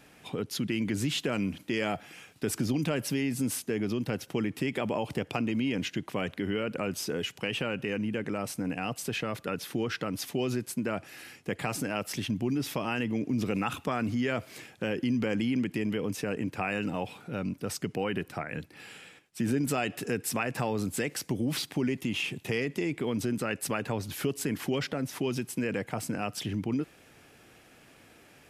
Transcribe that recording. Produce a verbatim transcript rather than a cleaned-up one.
zu den Gesichtern der, des Gesundheitswesens, der Gesundheitspolitik, aber auch der Pandemie ein Stück weit gehört, als äh, Sprecher der niedergelassenen Ärzteschaft, als Vorstandsvorsitzender der Kassenärztlichen Bundesvereinigung, unsere Nachbarn hier äh, in Berlin, mit denen wir uns ja in Teilen auch ähm, das Gebäude teilen. Sie sind seit zweitausendsechs berufspolitisch tätig und sind seit zweitausendvierzehn Vorstandsvorsitzender der Kassenärztlichen Bundesvereinigung.